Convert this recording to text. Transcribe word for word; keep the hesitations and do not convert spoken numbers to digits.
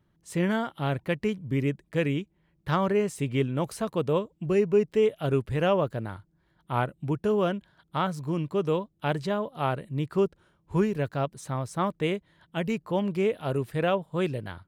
ᱥᱮᱬᱟ ᱟᱨ ᱠᱟᱹᱴᱤᱡ ᱵᱤᱨᱤᱫ ᱠᱟᱹᱨᱤ ᱴᱷᱟᱶᱨᱮ ᱥᱤᱜᱤᱞ ᱱᱚᱠᱥᱟ ᱠᱚᱫᱚ ᱵᱟᱹᱭ ᱵᱟᱹᱭᱛᱮ ᱟᱹᱨᱩ ᱯᱷᱮᱨᱟᱣ ᱟᱠᱟᱱᱟ ᱟᱨ ᱵᱩᱴᱟᱹᱣᱟᱱ ᱟᱸᱥᱜᱩᱱ ᱠᱚᱫᱚ ᱟᱨᱡᱟᱣ ᱟᱨ ᱱᱤᱠᱷᱩᱛ ᱦᱩᱭ ᱨᱟᱠᱟᱵ ᱥᱟᱣ ᱥᱟᱣᱛᱮ ᱟᱹᱰᱤ ᱠᱚᱢ ᱜᱮ ᱟᱹᱨᱩ ᱯᱷᱮᱨᱟᱣ ᱦᱳᱭ ᱞᱮᱱᱟ ᱾